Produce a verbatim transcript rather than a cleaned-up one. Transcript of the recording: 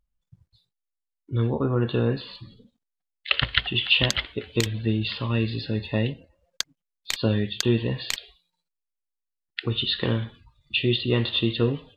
Now what we want to do is just check if the size is okay. So to do this, we're just going to choose the entity tool